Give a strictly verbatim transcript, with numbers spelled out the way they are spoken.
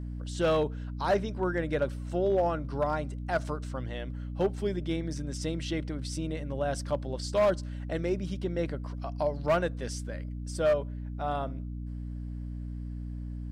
So I think we're going to get a full-on grind effort from him. Hopefully the game is in the same shape that we've seen it in the last couple of starts, and maybe he can make a, a run at this thing. So um,